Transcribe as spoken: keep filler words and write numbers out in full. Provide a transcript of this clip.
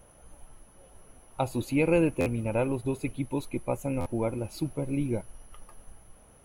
A su cierre determinará los dos equipos que pasan a jugar la Superliga.